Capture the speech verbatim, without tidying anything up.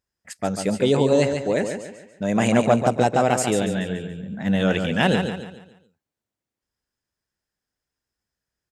expansión que yo jugué después, no me imagino cuánta plata habrá sido en el, en el original.